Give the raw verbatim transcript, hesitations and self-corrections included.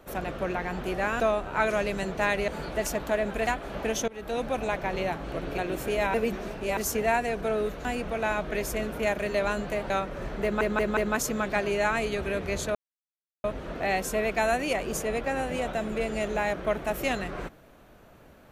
Por la cantidad agroalimentaria del sector empresarial, pero sobre todo por la calidad, porque Andalucía y la diversidad de productos y por la presencia relevante de, de, de máxima calidad, y yo creo que eso eh, se ve cada día y se ve cada día también en las exportaciones.